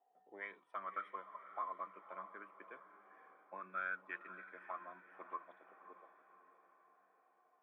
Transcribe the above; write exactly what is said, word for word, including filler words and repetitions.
Уэй саҥата суох аҕалан туттаран кэбиспитэ, уонна диэтинники хааман сурдурҕата турбута